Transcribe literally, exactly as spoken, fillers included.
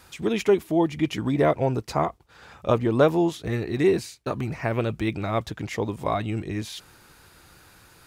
It's really straightforward. You get your readout on the top of your levels, and it is, I mean, having a big knob to control the volume is